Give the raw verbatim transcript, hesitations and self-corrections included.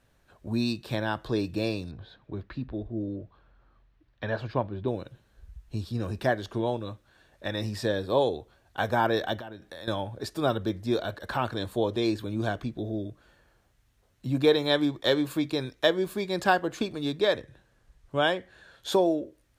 We cannot play games with people who, and that's what Trump is doing. He, you know, he catches corona, and then he says, "Oh, I got it, I got it." You know, it's still not a big deal. I, I conquered it in four days. When you have people who, you're getting every every freaking every freaking type of treatment you're getting, right? So